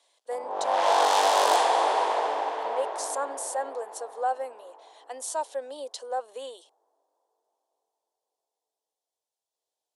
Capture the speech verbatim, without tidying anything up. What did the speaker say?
then turn and make some semblance of loving me, and suffer me to love thee.